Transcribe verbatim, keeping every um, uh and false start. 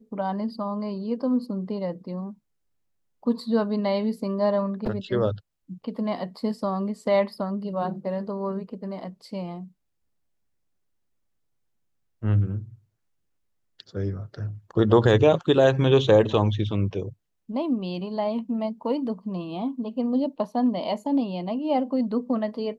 पुराने सॉन्ग है ये तो मैं सुनती रहती हूँ। कुछ जो अभी नए भी सिंगर है उनके भी अच्छी बात। तो कितने अच्छे सॉन्ग है। सैड सॉन्ग की बात करें तो वो भी कितने अच्छे हैं। हम्म हम्म, सही बात है। कोई दुख है क्या आपकी लाइफ में जो सैड सॉन्ग्स ही सुनते हो? नहीं, मेरी लाइफ में कोई दुख नहीं है, लेकिन मुझे पसंद है। ऐसा नहीं है ना कि यार कोई दुख होना चाहिए